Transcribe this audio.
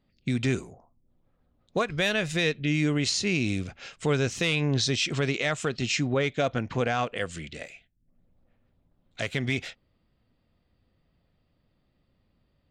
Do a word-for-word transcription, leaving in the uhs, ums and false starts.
you do? What benefit do you receive for the things that you, for the effort that you wake up and put out every day? I can be